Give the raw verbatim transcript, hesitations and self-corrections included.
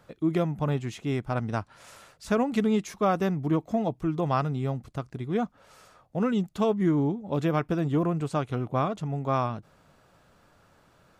의견 보내주시기 바랍니다. 새로운 기능이 추가된 무료 콩 어플도 많은 이용 부탁드리고요. 오늘 인터뷰 어제 발표된 여론조사 결과 전문가